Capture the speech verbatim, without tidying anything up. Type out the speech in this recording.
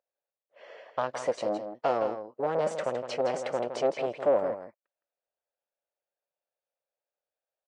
Oxygen O one S twenty-two S twenty-two P four.